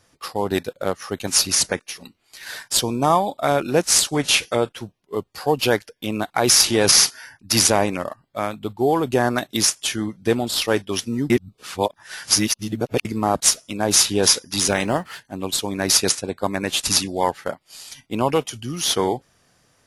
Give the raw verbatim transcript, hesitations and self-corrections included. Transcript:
crowded uh, frequency spectrum. So now uh, let's switch uh, to a project in I C S Designer. Uh, the goal again is to demonstrate those new for the big maps in I C S Designer and also in I C S Telecom and H T Z Warfare. In order to do so,